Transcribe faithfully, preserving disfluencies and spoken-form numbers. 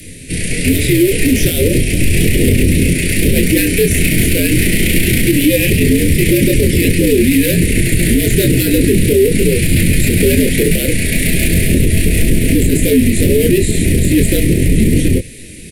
No ha sido usado. Las llantas están divididas en un cincuenta por ciento de vida. No están malas del todo, pero se pueden observar. Los estabilizadores sí están